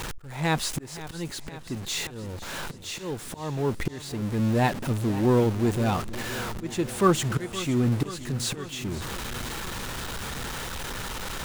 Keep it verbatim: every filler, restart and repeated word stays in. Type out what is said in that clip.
Perhaps this unexpected chill, a chill far more piercing than that of the world without, which at first grips you and disconcerts you.